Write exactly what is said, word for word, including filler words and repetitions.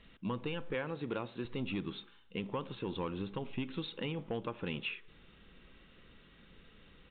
Mantenha pernas e braços estendidos, enquanto seus olhos estão fixos em um ponto à frente.